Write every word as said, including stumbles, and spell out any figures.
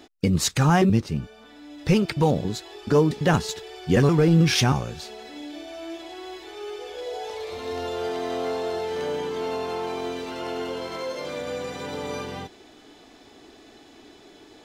In sky emitting pink balls, gold dust, yellow rain showers.